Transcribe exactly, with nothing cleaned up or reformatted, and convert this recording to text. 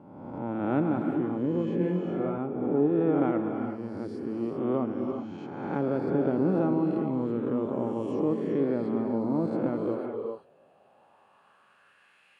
نفیانی باشیم و البته در اون زمان که این مذاکرات آغاز شد خیلی از مقامات در داخل